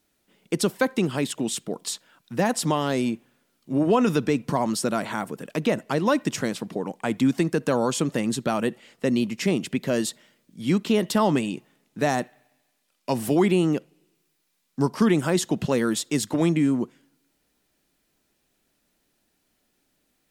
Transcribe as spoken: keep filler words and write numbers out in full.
It's affecting high school sports. That's my one of the big problems that I have with it. Again, I like the transfer portal. I do think that there are some things about it that need to change, because you can't tell me that avoiding recruiting high school players is going to